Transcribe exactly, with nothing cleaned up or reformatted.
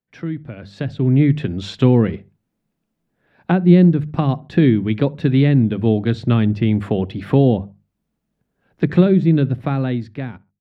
Trooper Cecil Newton's story. At the end of part two, we got to the end of August nineteen forty-four. The closing of the Falaise Gap